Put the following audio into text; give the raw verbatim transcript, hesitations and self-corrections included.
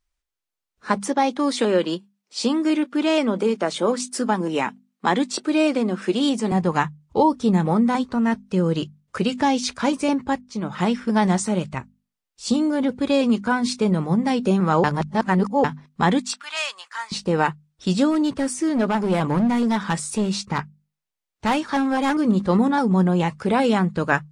発売当初よりシングルプレイのデータ消失バグやマルチプレイでのフリーズなどが大きな問題となっており、繰り返し改善パッチの配布がなされた。シングルプレイに関しての問題点は上がったがぬ方が、マルチプレイに関しては非常に多数のバグや問題が発生した。大半はラグに伴うものやクライアントが